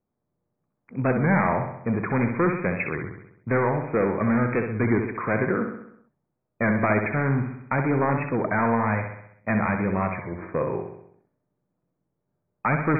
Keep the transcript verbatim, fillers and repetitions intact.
But now, in the twenty-first century, they're also America's biggest creditor, and by turns, ideological ally and ideological foe. I first